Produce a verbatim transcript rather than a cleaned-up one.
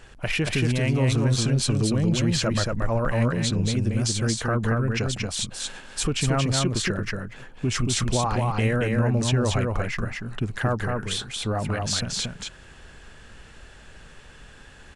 I shifted, I shifted the angles of incidence of the wings, reset my propeller angles, and made the necessary carburetor adjustments, switching on the supercharger, which would supply air at normal zero height pressure to the carburetors throughout my descent.